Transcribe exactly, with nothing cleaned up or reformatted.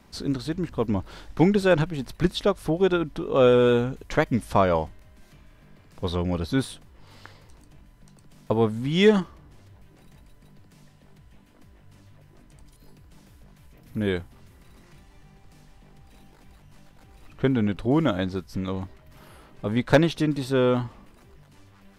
Das interessiert mich gerade mal. Punkte habe ich jetzt Blitzschlag, Vorräte und äh, Dragonfire. Was auch immer das ist. Aber wie... Nee. Ich könnte eine Drohne einsetzen, aber... Aber wie kann ich denn diese...